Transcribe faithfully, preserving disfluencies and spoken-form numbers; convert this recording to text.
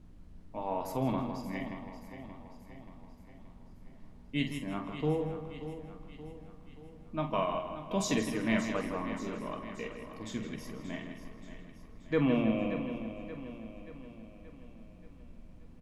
ああ、そうなんですね。いいですね。なんかと、なんか都市ですよね、やっぱりバンクーバーって。都市部ですよね。でも、